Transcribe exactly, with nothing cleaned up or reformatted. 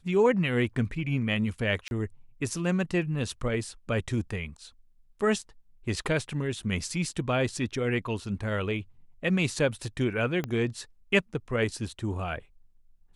The ordinary competing manufacturer is limited in his price by two things. First, his customers may cease to buy such articles entirely and may substitute other goods if the price is too high.